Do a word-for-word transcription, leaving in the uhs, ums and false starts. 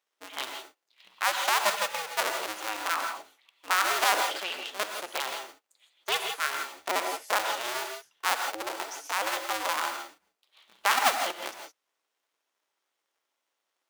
Als Starter für den Verletzungsfall auf, waren dadurch Training nicht zu sehen. This time, the subjects are all silent alarm. That was it.